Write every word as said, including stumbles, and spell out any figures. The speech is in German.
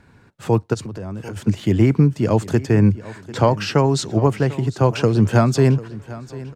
folgt das moderne öffentliche Leben, die Auftritte in Talkshows, oberflächliche Talkshows im Fernsehen